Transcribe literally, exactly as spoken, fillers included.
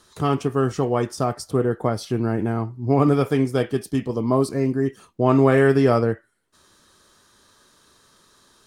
controversial White Sox Twitter question right now. One of the things that gets people the most angry, one way or the other.